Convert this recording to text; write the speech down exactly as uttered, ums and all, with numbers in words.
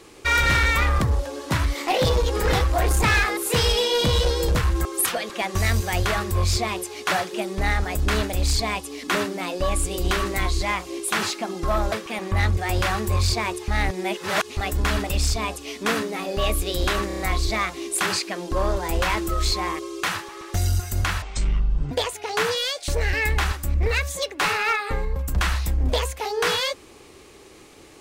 Ритмы пульсаций. Сколько нам вдвоем дышать, только нам одним решать. Мы на лезвии ножа, слишком голко нам вдвоем дышать. Манных одним решать, мы на лезвии ножа, слишком голая душа. Бесконечно, навсегда.